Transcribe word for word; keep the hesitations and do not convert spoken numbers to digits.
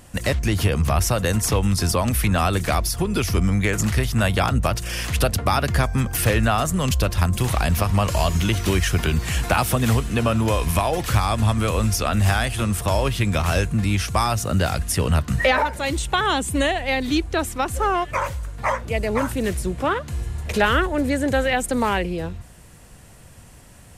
Etliche im Wasser, denn zum Saisonfinale gab's Hundeschwimmen im Gelsenkirchener Jahnbad. Statt Badekappen Fellnasen und statt Handtuch einfach mal ordentlich durchschütteln. Da von den Hunden immer nur Wow kam, haben wir uns an Herrchen und Frauchen gehalten, die Spaß an der Aktion hatten. Er hat seinen Spaß, ne? Er liebt das Wasser. Ja, der Hund findet super, klar, und wir sind das erste Mal hier.